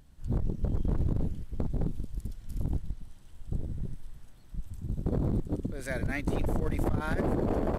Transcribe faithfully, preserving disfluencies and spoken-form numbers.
What is that, a nineteen forty-five?